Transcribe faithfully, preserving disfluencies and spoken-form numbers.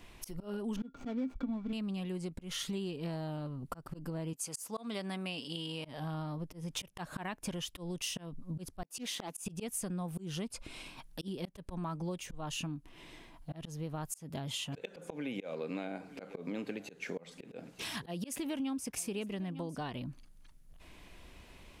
Уже к советскому времени люди пришли, как вы говорите, сломленными, и вот эта черта характера, что лучше быть потише, отсидеться, но выжить, и это помогло чувашам развиваться дальше. Это повлияло на такой менталитет чувашский, да. Если вернемся к Серебряной Болгарии.